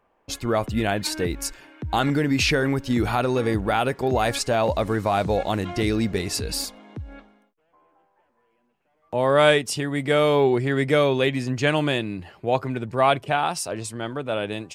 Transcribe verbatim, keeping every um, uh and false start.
throughout the United States. I'm going to be sharing with you how to live a radical lifestyle of revival on a daily basis. All right, here we go. Here we go, ladies and gentlemen. Welcome to the broadcast. I just remembered that I didn't